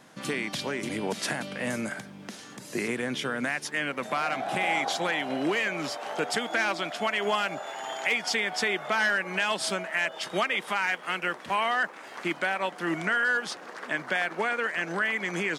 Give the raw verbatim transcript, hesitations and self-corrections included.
Cage Lee, he will tap in the eight incher, and that's into the bottom. Cage Lee wins the two thousand twenty-one A T and T Byron Nelson at twenty-five under par. He battled through nerves and bad weather and rain, and he is